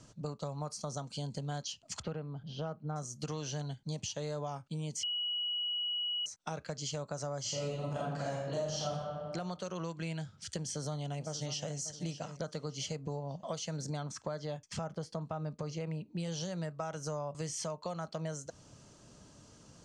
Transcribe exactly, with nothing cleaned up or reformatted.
Był to mocno zamknięty mecz, w którym żadna z drużyn nie przejęła inicjatywy. Arka dzisiaj okazała się jedną bramkę lepsza. Dla Motoru Lublin w tym sezonie najważniejsza jest liga. Dlatego dzisiaj było osiem zmian w składzie. Twardo stąpamy po ziemi, mierzymy bardzo wysoko, natomiast